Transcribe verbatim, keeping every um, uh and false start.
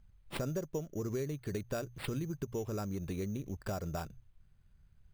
சந்தர்ப்பம் ஒருவேளை கிடைத்தால் சொல்லிவிட்டு போகலாம் என்று எண்ணி உட்கார்ந்தான்.